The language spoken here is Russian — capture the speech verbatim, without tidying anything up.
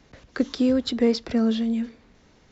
какие у тебя есть приложения